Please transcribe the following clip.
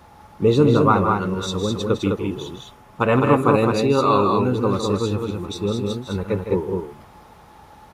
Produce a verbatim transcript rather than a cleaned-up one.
Més endavant, en els següents capítols, farem referència a algunes de les seves afirmacions en aquest volum.